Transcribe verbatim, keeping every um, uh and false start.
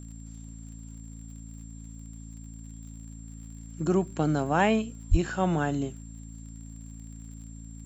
группа наваи и hammali